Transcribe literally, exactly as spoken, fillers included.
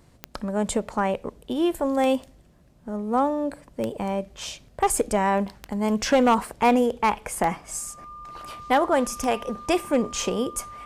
I'm going to apply it evenly along the edge, press it down, and then trim off any excess. Now we're going to take a different sheet